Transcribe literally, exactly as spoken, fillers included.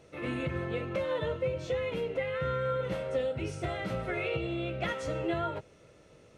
You gotta be chained down to be set free. You got to know.